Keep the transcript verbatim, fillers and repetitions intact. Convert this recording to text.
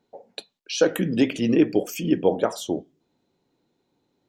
chacune déclinée pour filles et pour garçons.